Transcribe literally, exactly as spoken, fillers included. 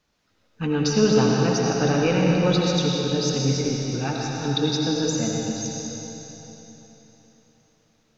En els seus angles aparegueren dues estructures semicirculars amb restes de cendres.